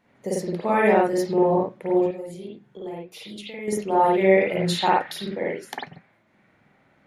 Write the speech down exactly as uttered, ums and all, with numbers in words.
The support of the small bourgeoisie, like teachers, lawyers, and shopkeepers.